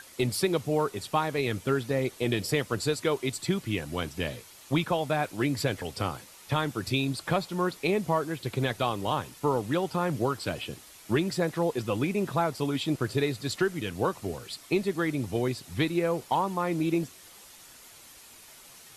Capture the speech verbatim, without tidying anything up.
In Singapore, it's five a.m. Thursday, and in San Francisco, it's two p.m. Wednesday. We call that Ring Central Time. Time for teams, customers, and partners to connect online for a real-time work session. Ring Central is the leading cloud solution for today's distributed workforce, integrating voice, video, online meetings,